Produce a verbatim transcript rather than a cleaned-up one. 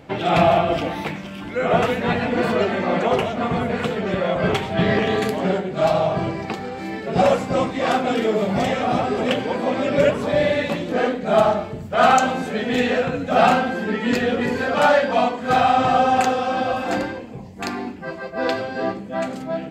Lass doch die anderen Jungen Feuer und den Witzwegen klar. Tanz mit mir, tanz mit mir, bis der Weiber klar.